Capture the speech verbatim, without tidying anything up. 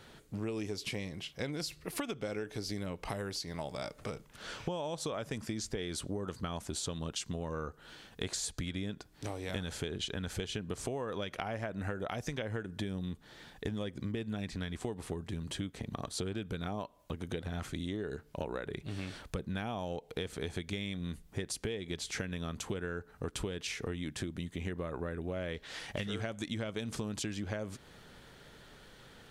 really has changed, and it's for the better because, you know, piracy and all that. But well, also I think these days word of mouth is so much more expedient oh, yeah. and efficient and efficient. Before, like, I hadn't heard I think I heard of Doom in like mid nineteen ninety-four before Doom two came out, so it had been out like a good half a year already. Mm-hmm. But now if if a game hits big, it's trending on Twitter or Twitch or YouTube, and you can hear about it right away. And sure. you have that you have influencers, you have